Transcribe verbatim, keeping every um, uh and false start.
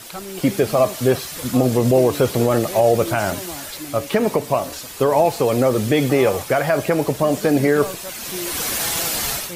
keep this up, this mobile blower system running all the time. Uh, chemical pumps, they're also another big deal. Got to have chemical pumps in here.